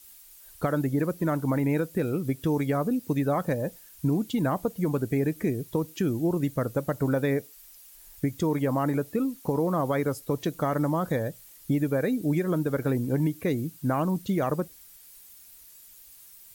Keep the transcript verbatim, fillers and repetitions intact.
கடந்த இருபத்தி நான்கு மணி நேரத்தில் விக்டோரியாவில் புதிதாக நூற்றி நாற்பத்தி ஒன்பது பேருக்கு தொற்று உறுதிப்படுத்தப்பட்டுள்ளது. விக்டோரியா மாநிலத்தில் கொரோனா வைரஸ் தொற்று காரணமாக இதுவரை உயிரிழந்தவர்களின் எண்ணிக்கை நானூற்றி அறுபத்தி